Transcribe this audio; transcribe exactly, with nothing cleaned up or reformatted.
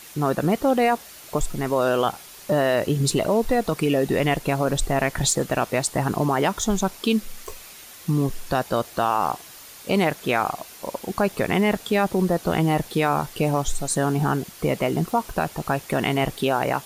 noita metodeja, koska ne voi olla ö, ihmisille outoja. Toki löytyy energiahoidosta ja regressioterapiasta ihan oma jaksonsakin. Mutta tota, energia, kaikki on energiaa, tunteet on energiaa kehossa. Se on ihan tieteellinen fakta, että kaikki on energiaa ja